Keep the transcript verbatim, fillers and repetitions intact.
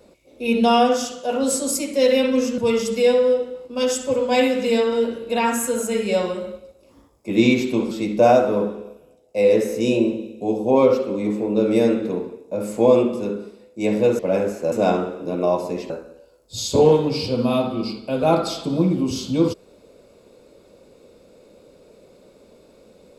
E nós ressuscitaremos depois dele, mas por meio dele, graças a ele. Cristo ressuscitado é assim o rosto e o fundamento, a fonte e a razão da nossa história. Somos chamados a dar testemunho do Senhor